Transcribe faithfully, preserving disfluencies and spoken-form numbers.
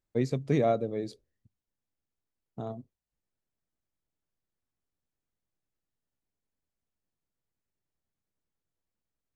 वही सब तो याद है भाई। हाँ।